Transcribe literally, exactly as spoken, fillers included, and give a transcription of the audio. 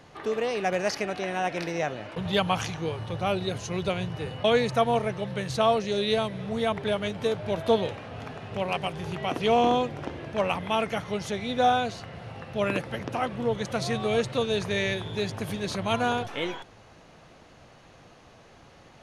octubre y la verdad es que no tiene nada que envidiarle. Un día mágico, total y absolutamente. Hoy estamos recompensados, yo diría, muy ampliamente por todo. Por la participación, por las marcas conseguidas, por el espectáculo que está siendo esto desde, desde este fin de semana. El